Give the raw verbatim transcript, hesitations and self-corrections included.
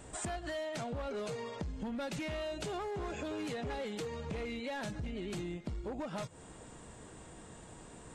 سدين وضو هما جيدو وحوية هاي جيانتي وقهب